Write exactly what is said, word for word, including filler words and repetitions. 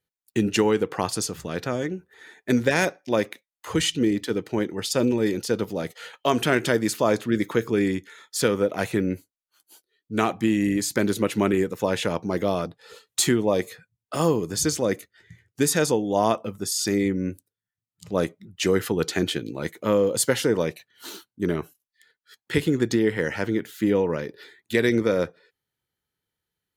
enjoy the process of fly tying. And that like pushed me to the point where suddenly, instead of like, oh, I'm trying to tie these flies really quickly so that I can not be spend as much money at the fly shop, my God, to like, oh, this is like, this has a lot of the same like joyful attention, like, oh, especially like, you know, picking the deer hair, having it feel right, getting the